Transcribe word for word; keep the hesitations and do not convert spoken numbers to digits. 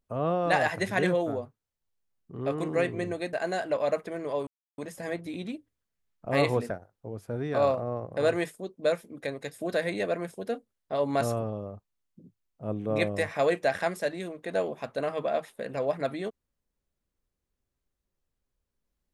اه، لا احدفها عليه تحدفها. هو، اكون قريب منه امم. جدا. انا لو قربت منه او ولسه همد ايدي اه، هو هيفلت. سع هو سريع، اه، اه. فبرمي فوت برف... كان كانت فوطه، هي برمي فوطه اقوم ماسكه. اه. اه. جبت الله. حوالي بتاع خمسه ليهم كده، وحطيناها بقى في اللي هو احنا بيهم.